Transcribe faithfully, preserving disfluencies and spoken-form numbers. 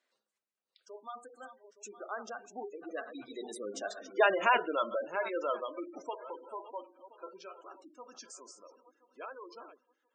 Çok mantıklı. Çünkü ancak bu edilen bilgileriniz ölçer. Yani her dönemden, her yazardan böyle ufak ufak ufak ufak kapıcı Atlantik tadı çıksın sınavı. Yani hocam